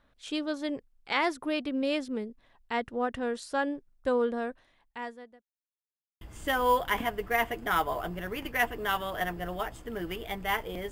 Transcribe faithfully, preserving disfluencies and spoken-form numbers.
She was in as great amazement at what her son told her as at the... So I have the graphic novel. I'm going to read the graphic novel and I'm going to watch the movie, and that is